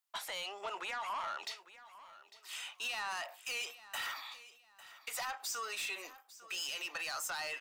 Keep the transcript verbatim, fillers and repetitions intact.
nothing when we are harmed. Yeah, it, it absolutely shouldn't be anybody outside